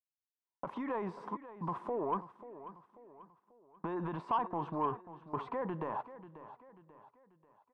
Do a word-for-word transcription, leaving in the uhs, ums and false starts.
A few days before, the, the disciples were, were scared to death.